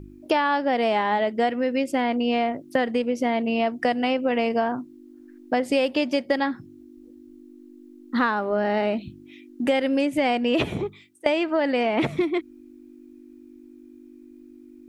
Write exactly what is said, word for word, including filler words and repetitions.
क्या करे यार, गर्मी भी सहनी है, सर्दी भी सहनी है, अब करना ही पड़ेगा। बस ये है कि जितना। हाँ वो है, गर्मी सहनी है। सही बोले हैं।